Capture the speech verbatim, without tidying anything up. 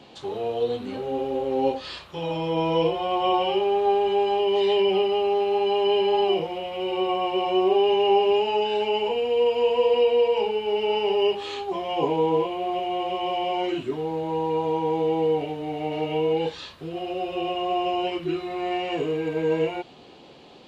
도묘